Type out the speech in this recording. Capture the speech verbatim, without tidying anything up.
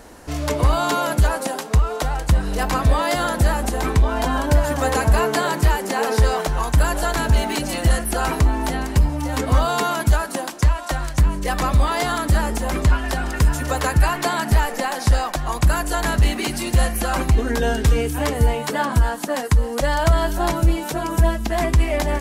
Oh, dja dja, y'a pas moyen, dja dja. J'suis pas ta cata, dja dja. Genre, en katana, baby, tu l'aides ça. Oh, dja dja, y'a pas moyen, dja dja. J'suis pas ta cata, dja dja. Genre, en katana, baby, tu l'aides ça. Ulla ke salai sa segura wa so mi so